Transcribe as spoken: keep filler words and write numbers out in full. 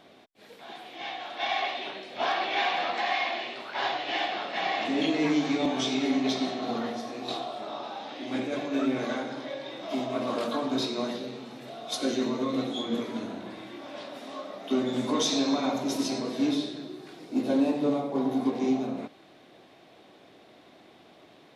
Δεν είναι λίγη όμως οι Έλληνες και οι πρωταγωνιστές που μετέχουν ενεργά και υπανογραφώντας ή όχι στα γεγονότα του πολιτισμού. Το ελληνικό σινεμά αυτής της εποχής ήταν έντονα πολιτικοποιημένο.